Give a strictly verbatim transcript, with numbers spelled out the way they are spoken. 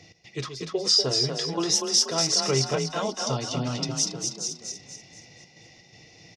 It was also the tallest skyscraper outside the United States.